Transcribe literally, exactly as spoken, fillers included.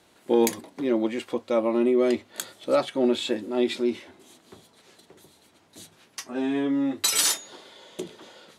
but you know, we'll just put that on anyway. So that's going to sit nicely. Um,